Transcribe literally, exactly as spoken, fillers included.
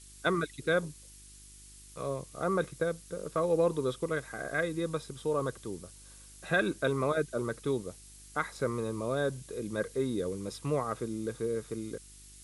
اما الكتاب اه اما الكتاب فهو برضه بيذكر لك الحقائق دي بس بصوره مكتوبه. هل المواد المكتوبه احسن من المواد المرئيه والمسموعه في ال في في